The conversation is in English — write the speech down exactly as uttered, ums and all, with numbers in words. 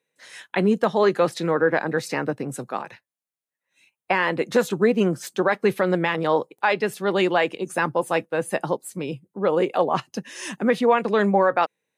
I need the Holy Ghost in order to understand the things of God. And just reading directly from the manual, I just really like examples like this. It helps me really a lot. Um, if you want to learn more about